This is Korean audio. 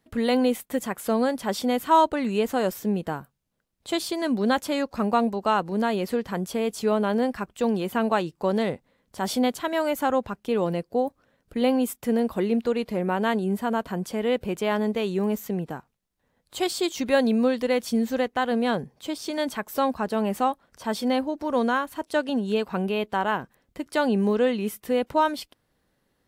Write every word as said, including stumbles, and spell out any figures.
블랙리스트 작성은 자신의 사업을 위해서였습니다. 최 씨는 문화체육관광부가 문화예술단체에 지원하는 각종 예산과 이권을 자신의 차명회사로 받길 원했고 블랙리스트는 걸림돌이 될 만한 인사나 단체를 배제하는 데 이용했습니다. 최 씨 주변 인물들의 진술에 따르면 최 씨는 작성 과정에서 자신의 호불호나 사적인 이해관계에 따라 특정 인물을 리스트에 포함시키